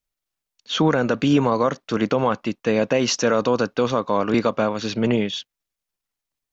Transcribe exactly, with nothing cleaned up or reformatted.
Suurenda piima, kartuli, tomatite ja täisteratoodete osakaalu igapäevases menüüs.